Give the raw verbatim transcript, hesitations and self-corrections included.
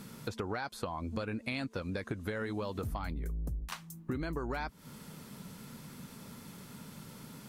Just a rap song, but an anthem that could very well define you. Remember, rap